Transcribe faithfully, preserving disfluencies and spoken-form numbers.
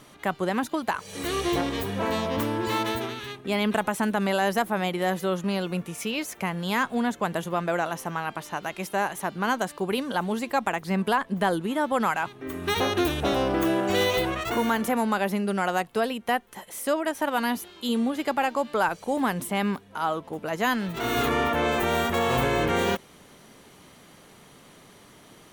que podem escoltar. I anem repassant també les efemèrides dos mil vint-i-sis, que n'hi ha unes quantes, ho vam veure la setmana passada. Aquesta setmana descobrim la música, per exemple, d'Elvira Bonhora. Comencem un magazín d'una hora d'actualitat sobre sardanes i música per a coble. Comencem el Coblejant.